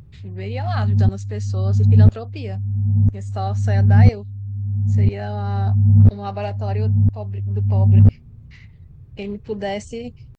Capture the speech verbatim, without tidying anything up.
Viveria lá, ajudando as pessoas e filantropia. Porque só, só ia dar eu. Seria uma- um laboratório pobre- do pobre. Quem me pudesse